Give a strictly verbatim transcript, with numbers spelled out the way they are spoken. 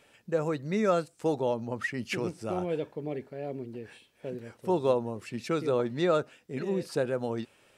de hogy mi az, fogalmam sincs hozzá. Na majd akkor Marika elmondja, és feliratom. Fogalmam sincs hozzá, hogy mi az. Én úgy szeretem, hogy